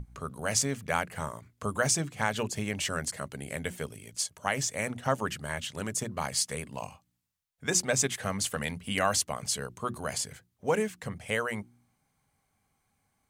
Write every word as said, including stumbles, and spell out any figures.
Progressive dot com. Progressive Casualty Insurance Company and Affiliates. Price and coverage match limited by state law. This message comes from N P R sponsor Progressive. What if comparing